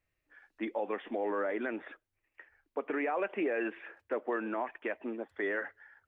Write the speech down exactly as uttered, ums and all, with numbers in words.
the other smaller islands. But the reality is that we're not getting a fair